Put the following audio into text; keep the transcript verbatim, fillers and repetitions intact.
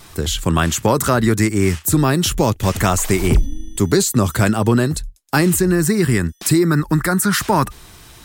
Von meinsportradio punkt de zu meinsportpodcast punkt de. Du bist noch kein Abonnent? Einzelne Serien, Themen und ganze Sport